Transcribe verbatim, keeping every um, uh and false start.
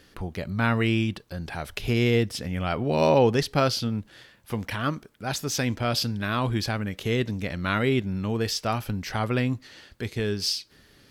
people get married and have kids, and you're like, whoa, this person from camp, that's the same person now who's having a kid and getting married and all this stuff and traveling, because